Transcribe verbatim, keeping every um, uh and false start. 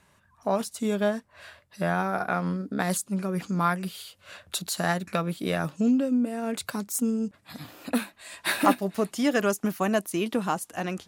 Haustiere. Ja, am meisten, glaube ich, mag ich zurzeit, glaube ich, eher Hunde mehr als Katzen. Apropos Tiere, du hast mir vorhin erzählt, du hast einen